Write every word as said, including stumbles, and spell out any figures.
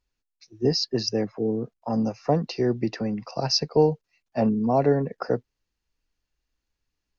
This is therefore on the frontier between classical and modern cryptography.